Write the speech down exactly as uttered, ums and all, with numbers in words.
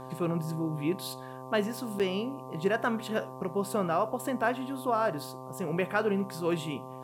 que foram desenvolvidos, mas isso vem diretamente proporcional à porcentagem de usuários. Assim, o mercado Linux hoje